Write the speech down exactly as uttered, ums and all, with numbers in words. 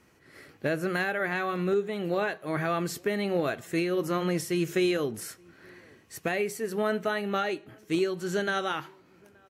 Doesn't matter how I'm moving what or how I'm spinning what. Fields only see fields. Space is one thing, mate. Fields is another.